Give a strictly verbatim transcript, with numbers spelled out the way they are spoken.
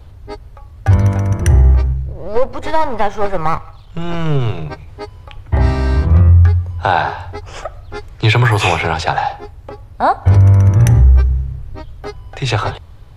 我不知道你在说什么。嗯。哎，你什么时候从我身上下来？啊？地下很